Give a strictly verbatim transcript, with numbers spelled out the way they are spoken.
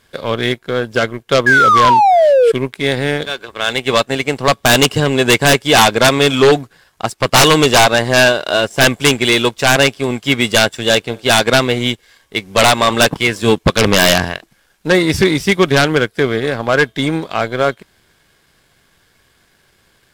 और एक जागरूकता भी अभियान शुरू किए हैं। घबराने की बात नहीं, लेकिन थोड़ा पैनिक है। हमने देखा है कि आगरा में लोग अस्पतालों में जा रहे हैं सैंपलिंग के लिए, लोग चाह रहे हैं कि उनकी भी जांच हो जाए, क्योंकि आगरा में ही एक बड़ा मामला केस जो पकड़ में आया है। नहीं, इसी इसी को ध्यान में रखते हुए हमारे टीम आगरा